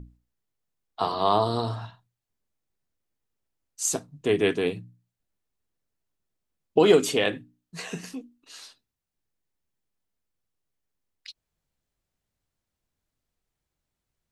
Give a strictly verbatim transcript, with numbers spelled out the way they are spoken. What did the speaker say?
啊，想，对对对，我有钱。